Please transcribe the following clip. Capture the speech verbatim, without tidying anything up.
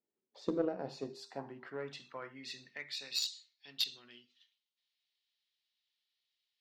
Similar acids can be created by using excess antimony.